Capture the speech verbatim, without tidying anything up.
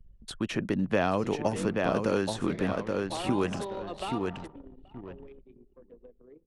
which had been vowed or offered by those who had been cured, cured,